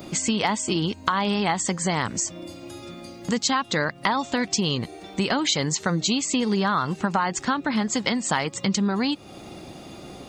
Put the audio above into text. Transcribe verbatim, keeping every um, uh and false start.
C S E, I A S exams. The chapter, L thirteen, The Oceans from G C Liang provides comprehensive insights into marine